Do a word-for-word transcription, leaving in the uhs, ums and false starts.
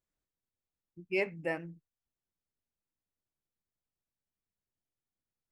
جدا.